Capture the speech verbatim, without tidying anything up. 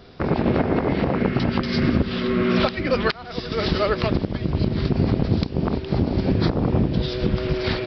I think it was right over to another fucking